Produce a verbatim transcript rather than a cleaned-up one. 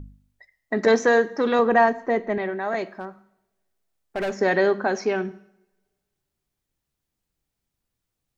Entonces tú lograste tener una beca para estudiar educación.